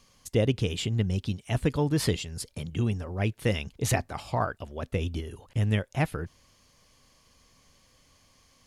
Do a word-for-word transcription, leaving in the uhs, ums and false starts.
His dedication to making ethical decisions and doing the right thing is at the heart of what they do, and their effort